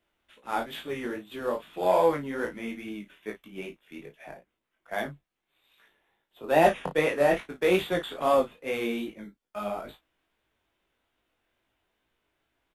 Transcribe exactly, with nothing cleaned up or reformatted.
Obviously, you're at zero flow, and you're at maybe fifty-eight feet of head. Okay. So that's ba that's the basics of a uh,